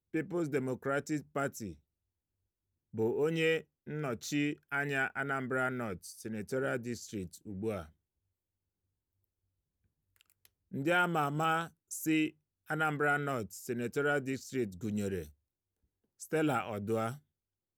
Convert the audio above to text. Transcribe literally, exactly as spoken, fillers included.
People's Democratic Party bụ onye nnọchi anya Anambra North Senatorial District ugbu a. Ndị ama ama si Anambra North Senatorial District gụnyere Stella Odua,